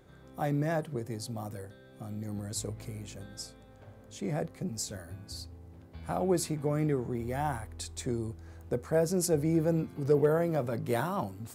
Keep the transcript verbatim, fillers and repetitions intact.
I met with his mother on numerous occasions. She had concerns. How was he going to react to the presence of even the wearing of a gown